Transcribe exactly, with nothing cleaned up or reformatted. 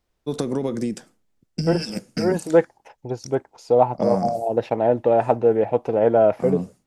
له تجربة جديدة. فيرست ريسبكت ريسبكت الصراحة طبعا، اه. علشان عيلته، أي حد بيحط العيلة اه. فيرست.